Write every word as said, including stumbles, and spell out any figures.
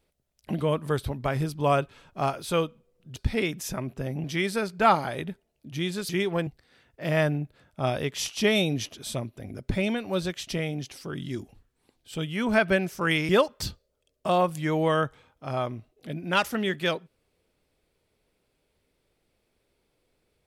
I'm going verse one, by his blood. Uh, so paid something. Jesus died. Jesus went and uh, exchanged something. The payment was exchanged for you. So you have been free guilt of your, um, and not from your guilt.